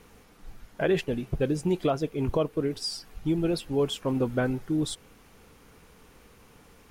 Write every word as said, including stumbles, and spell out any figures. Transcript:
Additionally, the Disney Classic incorporates numerous words from the Bantu script.